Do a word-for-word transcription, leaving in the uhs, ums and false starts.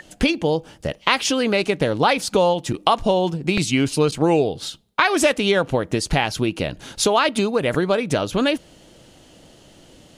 People that actually make it their life's goal to uphold these useless rules. I was at the airport this past weekend, so I do what everybody does when they